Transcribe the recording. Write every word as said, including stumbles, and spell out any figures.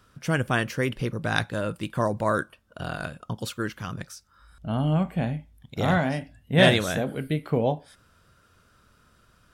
I'm trying to find a trade paperback of the Karl Barth uh, Uncle Scrooge comics. Oh, okay. Yeah. All right. Yes, anyway. That would be cool.